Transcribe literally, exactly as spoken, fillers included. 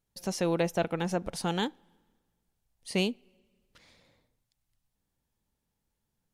estás segura de estar con esa persona, ¿sí?